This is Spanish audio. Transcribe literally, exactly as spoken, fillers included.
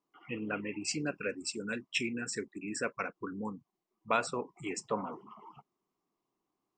En la medicina tradicional china se utiliza para pulmón, bazo y estómago.